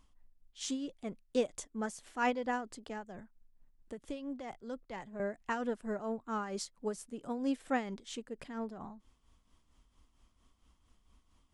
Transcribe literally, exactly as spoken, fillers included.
She and it must fight it out together. The thing that looked at her out of her own eyes was the only friend she could count on.